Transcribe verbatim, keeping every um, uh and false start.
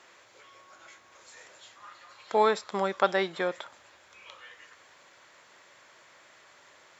поезд мой подойдет